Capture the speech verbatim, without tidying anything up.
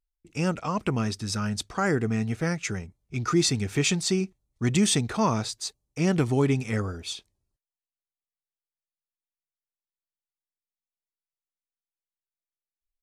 and optimize designs prior to manufacturing, increasing efficiency, reducing costs, and avoiding errors.